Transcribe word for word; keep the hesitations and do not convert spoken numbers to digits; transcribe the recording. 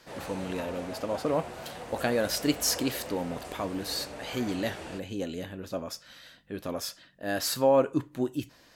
formulerad av Gustav Vasa då. Och han gör en stridsskrift då mot Paulus Heile, eller Helie, eller stavas, uttalas. Eh, svar upp och it